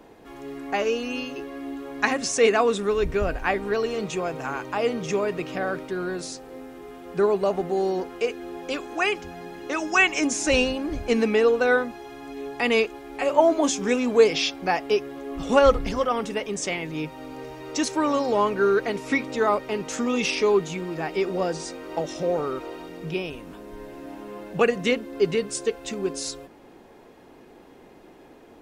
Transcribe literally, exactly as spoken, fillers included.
I I have to say, that was really good. I really enjoyed that. I enjoyed the characters. They were lovable. It it went it went insane in the middle there, and it I almost really wish that it held held on to that insanity just for a little longer and freaked you out and truly showed you that it was a horror game. But it did it did stick to its